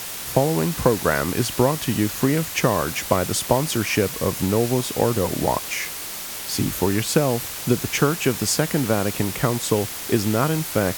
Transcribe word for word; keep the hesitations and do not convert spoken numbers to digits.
Following program is brought to you free of charge by the sponsorship of Novus Ordo Watch. See for yourself that the Church of the Second Vatican Council is not in fact